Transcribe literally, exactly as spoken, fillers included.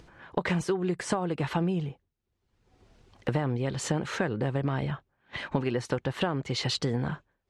och hans olycksaliga familj. Vämjelsen sköljde över Maja. Hon ville störta fram till Kerstina,